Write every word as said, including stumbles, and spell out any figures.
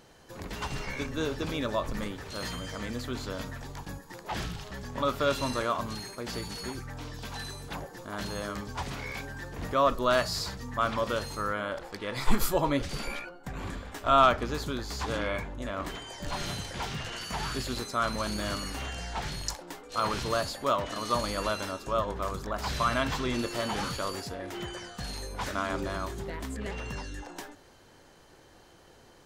they, they, they mean a lot to me, personally. I mean, this was um, one of the first ones I got on PlayStation two. And um, God bless my mother for, uh, for getting it for me. Ah, uh, because this was, uh, you know, this was a time when um, I was less, well, I was only eleven or twelve, I was less financially independent, shall we say, than I am now.